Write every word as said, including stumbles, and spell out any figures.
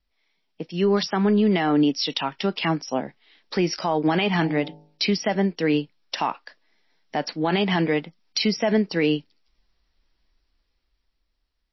If you or someone you know needs to talk to a counselor, please call one eight hundred two seven three talk. That's one eight hundred two seven three